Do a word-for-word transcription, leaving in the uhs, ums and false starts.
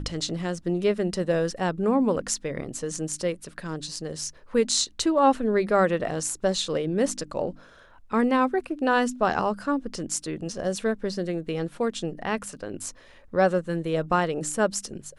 attention has been given to those abnormal experiences and states of consciousness, which, too often regarded as specially mystical, are now recognized by all competent students as representing the unfortunate accidents rather than the abiding substance